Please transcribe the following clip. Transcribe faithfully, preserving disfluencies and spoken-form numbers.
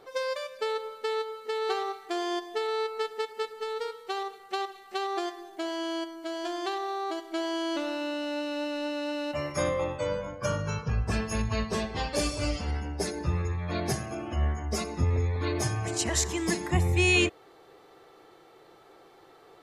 чашки на кофе.